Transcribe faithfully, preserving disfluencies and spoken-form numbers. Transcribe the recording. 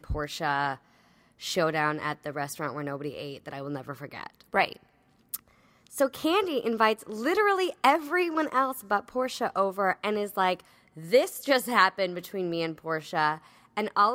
Portia showdown at the restaurant where nobody ate that I will never forget. Right. So Kandi invites literally everyone else but Portia over and is like, this just happened between me and Portia. And all